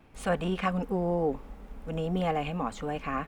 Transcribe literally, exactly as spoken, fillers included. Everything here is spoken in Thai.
สวัสดีค่ะคุณอูวันนี้มีอะไรให้หมอช่วยคะ